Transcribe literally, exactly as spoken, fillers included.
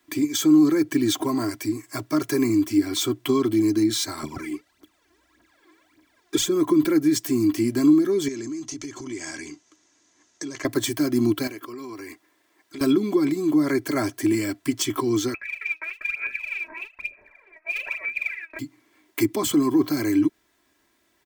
sono rettili squamati appartenenti al sottordine dei sauri. Sono contraddistinti da numerosi elementi peculiari: la capacità di mutare colore, la lunga lingua retrattile e appiccicosa che possono ruotare lungo